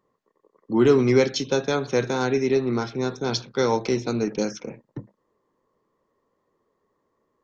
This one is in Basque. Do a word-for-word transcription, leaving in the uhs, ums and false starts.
Gure unibertsitatean zertan ari diren imajinatzen hasteko egokia izan daitezke.